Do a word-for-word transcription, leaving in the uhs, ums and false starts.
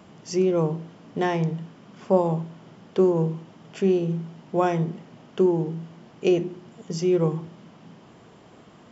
zero nine four two three one two eight zero.